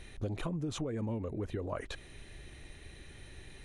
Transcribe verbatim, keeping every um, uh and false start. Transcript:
Then come this way a moment with your light.